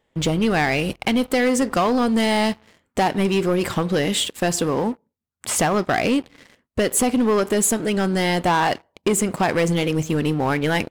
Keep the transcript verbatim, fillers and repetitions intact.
January. And if there is a goal on there that maybe you've already accomplished, first of all, celebrate. But second of all, if there's something on there that isn't quite resonating with you anymore and you're like,